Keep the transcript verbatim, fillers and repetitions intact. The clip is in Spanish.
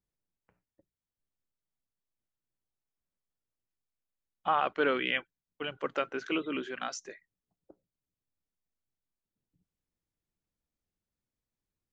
Ah, pero bien, lo importante es que lo solucionaste.